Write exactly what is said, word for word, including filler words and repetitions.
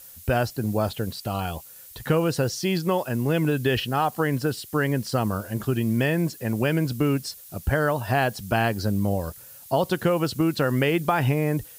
best in Western style. Tecovas has seasonal and limited edition offerings this spring and summer, including men's and women's boots, apparel, hats, bags, and more. All Tecovas boots are made by hand,